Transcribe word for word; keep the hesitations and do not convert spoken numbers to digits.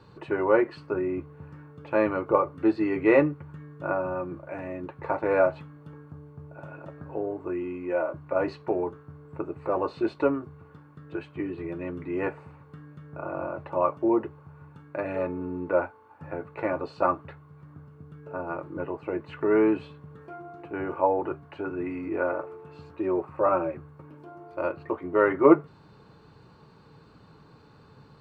Two weeks the team have got busy again um, and cut out uh, all the uh, baseboard for the Fella system, just using an M D F uh, type wood, and uh, have countersunked uh, metal thread screws to hold it to the uh, steel frame. So it's looking very good.